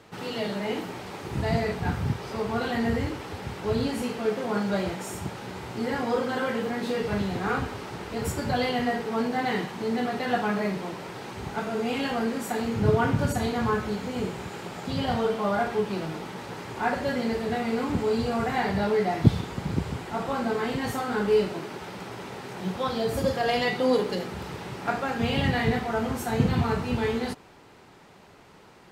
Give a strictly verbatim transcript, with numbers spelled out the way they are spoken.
கீழே எழுதுறேன் டைரக்டாக. ஸோ முதல்ல என்னது y is equal to one by x. இதை ஒரு தடவை டிஃப்ரென்ஷியேட் பண்ணிங்கன்னா எக்ஸ்க்கு தலையில் என்ன இருக்குது ஒன் தானே, இந்த மெத்தடில் பண்ணுறேன் இப்போ. அப்போ மேலே வந்து சைன் இந்த ஒன்க்கு சைனை மாற்றிட்டு கீழே ஒரு பவரை கூட்டிடணும். அடுத்தது எனக்கு என்ன வேணும் ஒய்யோட டபுள் டேஷ். அப்போ அந்த மைனஸ் ஒன் அப்படியே இருக்கும். இப்போது எக்ஸுக்கு தலையில் டூ இருக்குது. அப்போ மேலே நான் என்ன பண்ணணும் சைனை மாற்றி மைனஸ்